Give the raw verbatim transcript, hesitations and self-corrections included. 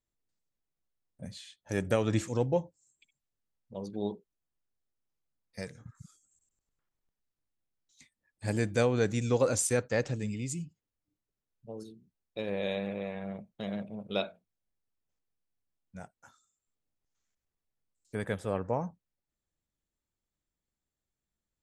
ماشي، هل الدولة دي في أوروبا؟ مظبوط. حلو. هل الدولة دي اللغة الأساسية بتاعتها الإنجليزي؟ مظبوط. آه... آه... آه، لا. لا. كده كام سؤال؟ أربعة.